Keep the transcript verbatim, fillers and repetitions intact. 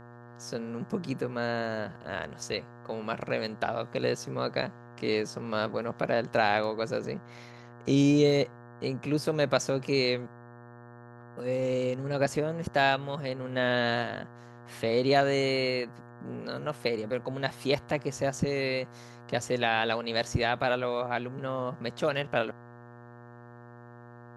son un poquito más, ah, no sé, como más reventados que le decimos acá, que son más buenos para el trago, cosas así. Y eh, incluso me pasó que eh, en una ocasión estábamos en una feria de, no, no feria, pero como una fiesta que se hace, que hace la, la universidad para los alumnos mechones, para los